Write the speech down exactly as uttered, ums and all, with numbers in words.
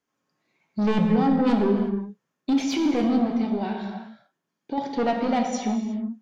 Les blancs moelleux, issus des mêmes terroirs, portent l'appellation